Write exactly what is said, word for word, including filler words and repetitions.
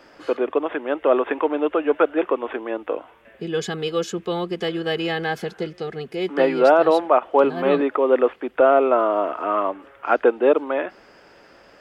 Perdí el conocimiento. A los cinco minutos yo perdí el conocimiento. Y los amigos supongo que te ayudarían a hacerte el torniquete. Me ayudaron, estás... bajó el claro. médico del hospital a, a, a atenderme.